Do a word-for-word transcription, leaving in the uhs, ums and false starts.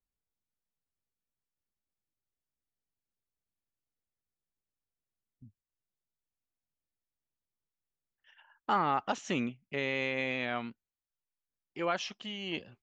Ah, assim, é, eu acho que.